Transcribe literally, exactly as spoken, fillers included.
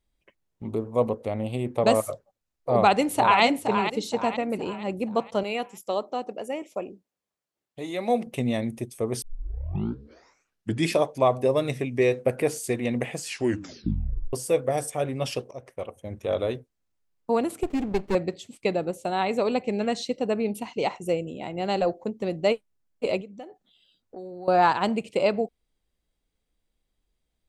بالضبط، يعني هي ترى بس اه وبعدين سقعان في في الشتاء هتعمل ايه؟ هتجيب بطانية تستغطى هتبقى زي الفل. هي ممكن يعني تدفى، بس بديش اطلع، بدي اضلني في البيت بكسل، يعني بحس شوي بالصيف بحس حالي نشط اكثر، فهمتي علي؟ هو ناس كتير بت... بتشوف كده، بس انا عايزه اقول لك ان انا الشتاء ده بيمسح لي احزاني. يعني انا لو كنت متضايقه جدا وعندي اكتئاب